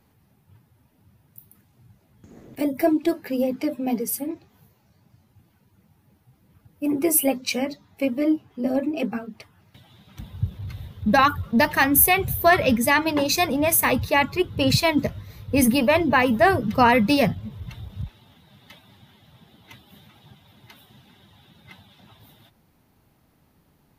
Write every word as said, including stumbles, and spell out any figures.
Welcome to Creative Medicine. In this lecture, we will learn about Doc, the consent for examination in a psychiatric patient is given by the guardian.